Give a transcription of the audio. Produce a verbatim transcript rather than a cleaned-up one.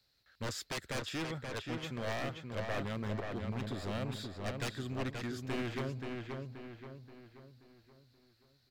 Nossa expectativa, expectativa é continuar, continuar trabalhando ainda por muitos anos, anos até que os muriquis estejam